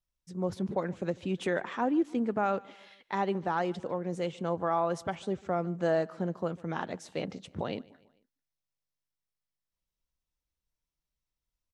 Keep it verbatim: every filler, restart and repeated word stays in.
most important for the future. How do you think about adding value to the organization overall, especially from the clinical informatics vantage point?